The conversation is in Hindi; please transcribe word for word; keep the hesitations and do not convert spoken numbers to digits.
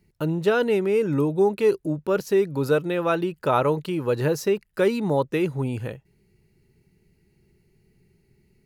अनजाने में लोगों के ऊपर से गुजरने वाली कारों की वजह से कई मौतें हुई हैं।